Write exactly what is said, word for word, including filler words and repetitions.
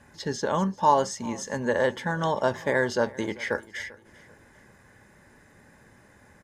his own policies in the internal affairs of the Church.